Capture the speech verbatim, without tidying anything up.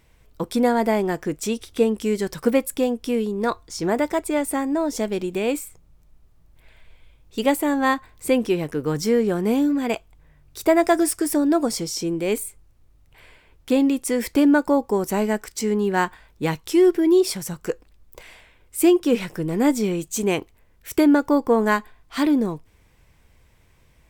沖縄大学地域研究所特別研究員の島田克也さんのおしゃべりです。比嘉さんはせんきゅうひゃくごじゅうよねん生まれ、北中城村のご出身です。県立普天間高校在学中には野球部に所属。せんきゅうひゃくななじゅういちねん、普天間高校が春の